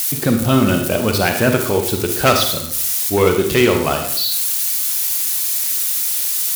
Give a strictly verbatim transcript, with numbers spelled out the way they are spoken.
The component that was identical to the custom were the tail lights.